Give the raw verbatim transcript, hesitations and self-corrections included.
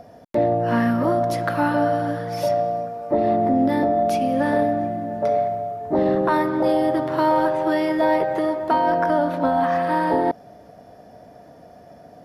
I walked across an empty land. I knew the pathway like the back of my hand.